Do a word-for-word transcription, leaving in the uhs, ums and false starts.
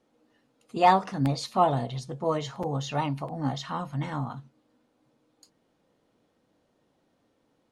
The alchemist followed as the boy's horse ran for almost half an hour.